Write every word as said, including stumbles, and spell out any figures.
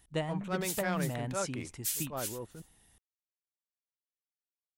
Then the despairing man ceased his feet.